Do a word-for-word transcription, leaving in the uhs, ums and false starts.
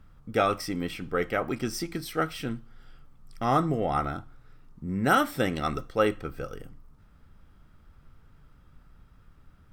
Galaxy Mission Breakout, we could see construction on Moana, nothing on the Play Pavilion.